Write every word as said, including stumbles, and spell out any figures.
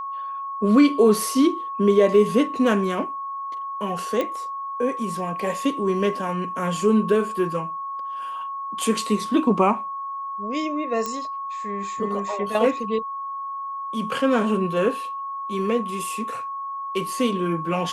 Oui aussi, mais il y a les Vietnamiens. En fait, eux, ils ont un café où ils mettent un, un jaune d'œuf dedans. Tu veux que je t'explique ou pas? Oui, oui, vas-y. Je, Donc je, je suis en hyper fait, intriguée. ils prennent un jaune d'œuf, ils mettent du sucre et tu sais, ils le blanchissent.